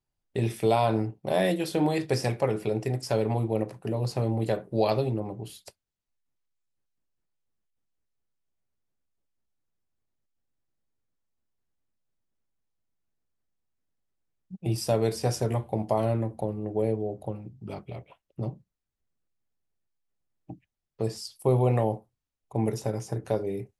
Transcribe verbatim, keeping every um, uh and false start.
El flan. Ay, yo soy muy especial para el flan. Tiene que saber muy bueno porque luego sabe muy aguado y no me gusta. Y saber si hacerlo con pan o con huevo o con bla, bla, bla, ¿no? Pues fue bueno conversar acerca de